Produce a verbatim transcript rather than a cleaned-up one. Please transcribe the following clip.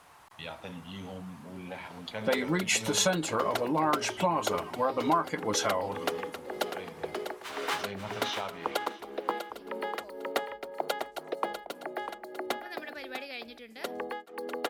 They reached the center of a large plaza where the market was held. നമ്മുടെ പരിപാടി കഴിഞ്ഞിട്ടുണ്ട്.